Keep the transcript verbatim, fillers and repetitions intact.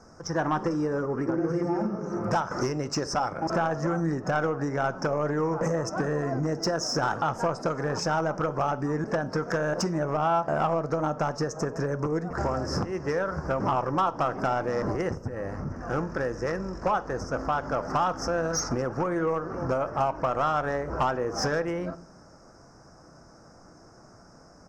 Capacità armată e obligatorie? Da, e necesar. Stagiul militar obligatoriu este necesar. A fost o greșeală probabil pentru că cineva a ordonat aceste treburi. Consider că armata care este în prezent poate să facă față nevoilor de apărare ale țării.